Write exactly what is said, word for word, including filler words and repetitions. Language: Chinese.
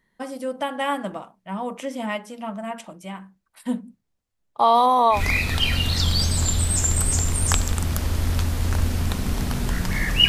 关系就淡淡的吧。然后我之前还经常跟他吵架。哦，